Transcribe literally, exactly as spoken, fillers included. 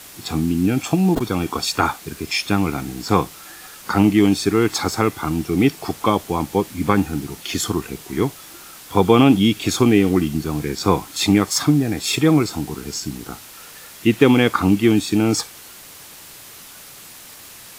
전민련 총무부장의 것이다. 이렇게 주장을 하면서 강기훈 씨를 자살 방조 및 국가보안법 위반 혐의로 기소를 했고요. 법원은 이 기소 내용을 인정을 해서 징역 삼 년의 실형을 선고를 했습니다. 이 때문에 강기훈 씨는